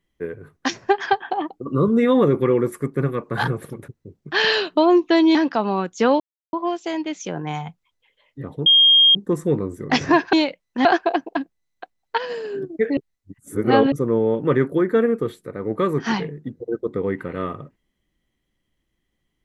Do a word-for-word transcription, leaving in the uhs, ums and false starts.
て、ななんで今までこれ俺作ってなかったんやなと思って。本当になんかもう情報戦ですよね。いや、ほん、本当そうなんですよね。結構、だからその、まあ、旅行行かれるとしたら、ご家族はい。で行かれることが多いから、